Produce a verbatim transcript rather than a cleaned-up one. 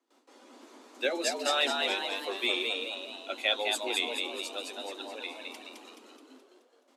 There was a time when, for me, a camel's whinny was nothing more than whinny.